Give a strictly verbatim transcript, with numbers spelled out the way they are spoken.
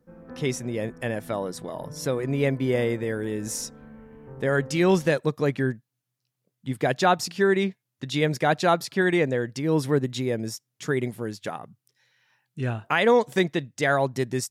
case in the N F L as well. So in the N B A, there is there are deals that look like you're you've got job security. The G M's got job security, and there are deals where the G M is trading for his job. Yeah. I don't think that Daryl did this